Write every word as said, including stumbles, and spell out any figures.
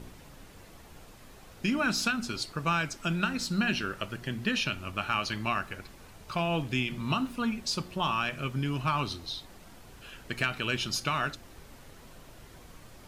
The U S Census provides a nice measure of the condition of the housing market, called the monthly supply of new houses. The calculation starts